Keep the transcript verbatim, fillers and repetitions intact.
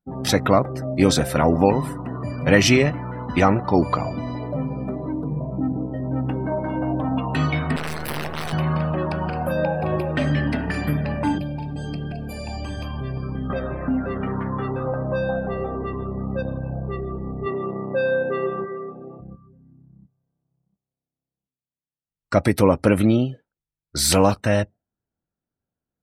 Překlad Josef Rauwolf, režie Jan Koukal. Kapitola první. Zlaté.